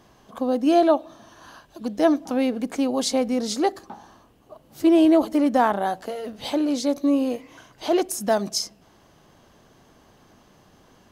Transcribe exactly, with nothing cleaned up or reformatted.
الركبه ديالو قدام الطبيب. قلت ليه واش هذه رجلك؟ فين هنا وحده اللي داراك؟ بحال اللي جاتني بحال اللي تصدمت.